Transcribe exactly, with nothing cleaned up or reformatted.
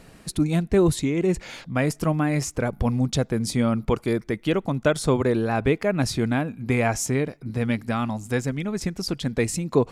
Estudiante o si eres maestro o maestra, pon mucha atención porque te quiero contar sobre la beca nacional de hacer de McDonald's. Desde mil novecientos ochenta y cinco,